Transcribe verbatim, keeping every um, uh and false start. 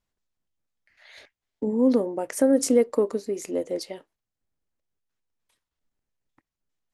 Oğlum bak sana çilek kokusu izleteceğim.